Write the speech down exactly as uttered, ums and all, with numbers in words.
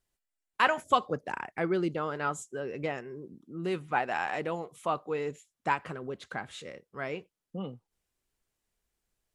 I don't fuck with that. I really don't. And I'll, again, live by that. I don't fuck with that kind of witchcraft shit, right? Hmm.